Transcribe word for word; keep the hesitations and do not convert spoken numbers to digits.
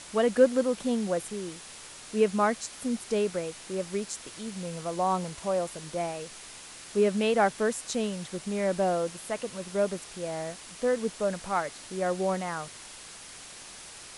What a good little king was he! We have marched since daybreak, we have reached the evening of a long and toilsome day. We have made our first change with Mirabeau, the second with Robespierre, the third with Bonaparte. We are worn out.